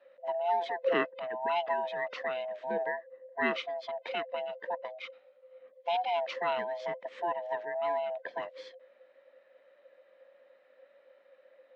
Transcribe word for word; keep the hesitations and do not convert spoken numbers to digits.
The meals are packed in a bulldozer tray of lumber, rations, and camping equipment. The Indian Trail is at the foot of the Vermilion Cliffs.